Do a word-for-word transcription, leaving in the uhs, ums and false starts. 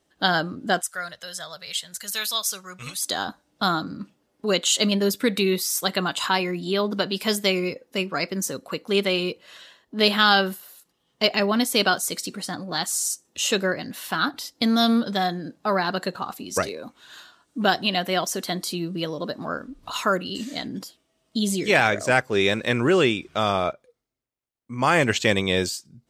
um, that's grown at those elevations. Because there's also Robusta, mm-hmm. um, which, I mean, those produce like a much higher yield, but because they, they ripen so quickly, they they have, I, I want to say about sixty percent less sugar and fat in them than Arabica coffees right. do. But, you know, they also tend to be a little bit more hardy and easier. Yeah, to grow. Exactly. And and really, uh, my understanding is